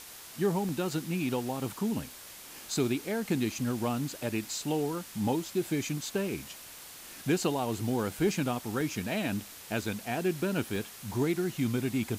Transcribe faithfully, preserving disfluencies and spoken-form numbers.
Your home doesn't need a lot of cooling, so the air conditioner runs at its slower, most efficient stage. This allows more efficient operation and, as an added benefit, greater humidity control.